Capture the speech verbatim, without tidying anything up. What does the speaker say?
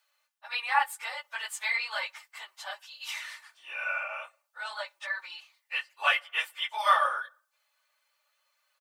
I mean, yeah, it's good, but it's very, like, Kentucky. Yeah. Real, like, derby. It, like, if people are